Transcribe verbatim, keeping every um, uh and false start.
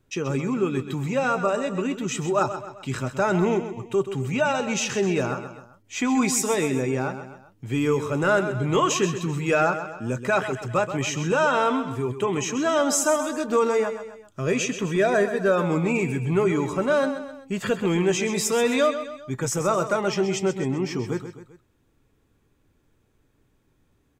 שהיו לו לטוביה בעלי ברית ושבועה, כי חתן הוא אותו טוביה לשכניה, שהוא ישראל היה, ויוחנן בנו של טוביה לקח את בת משולם, ואותו משולם שר וגדול היה. הרי שטוביה העבד העמוני ובנו יוחנן התחתנו עם נשים ישראליות, וכסבר התנא של משנתנו שעובד